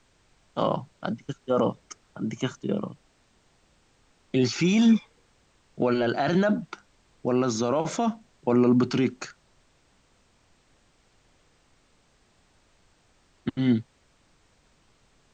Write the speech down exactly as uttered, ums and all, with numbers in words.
اه اديك اختيارات، اديك اختيارات. الفيل، ولا الارنب، ولا الزرافة، ولا البطريق؟ امم